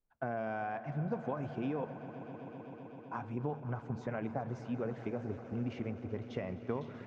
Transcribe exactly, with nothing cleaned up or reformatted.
Ehm, è venuto fuori che io avevo una funzionalità residua del fegato del quindici venti per cento